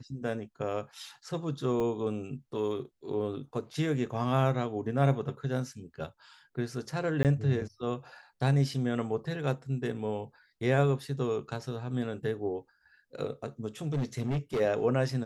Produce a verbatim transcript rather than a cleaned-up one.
하신다니까 서부 쪽은 또 어, 그 지역이 광활하고 우리나라보다 크지 않습니까? 그래서 차를 네. 렌트해서 다니시면은 모텔 같은데 뭐 예약 없이도 가서 하면은 되고 어, 아, 뭐 충분히 재밌게 원하시는